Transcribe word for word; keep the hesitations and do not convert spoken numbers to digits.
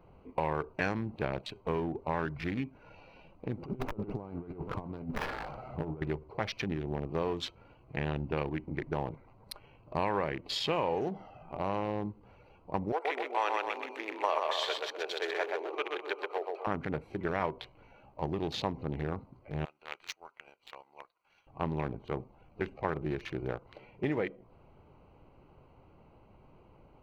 r m dot org, and put an underlying radio comment or radio question, either one of those, and uh, we can get going. All right, so um, I'm working on E B Mux, and they had a little bit of a difficult time trying to figure out a little something here, and uh, just working it, so I'm, lear- I'm learning. So there's part of the issue there. Anyway,